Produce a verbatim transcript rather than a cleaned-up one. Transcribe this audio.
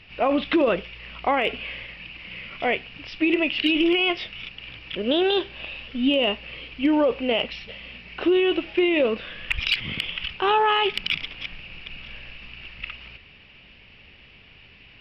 That was good. Alright. Alright. Speedy McSpeedy Pants. Me? Yeah. You're up next. Clear the field. Alright.